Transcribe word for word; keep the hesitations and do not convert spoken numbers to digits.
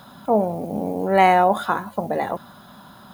ส่งแล้วค่ะ ส่งไปแล้ว